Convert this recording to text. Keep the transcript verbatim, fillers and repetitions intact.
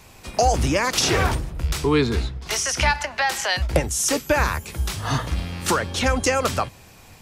all the action. Who is this? This is Captain Benson. And sit back for a countdown of the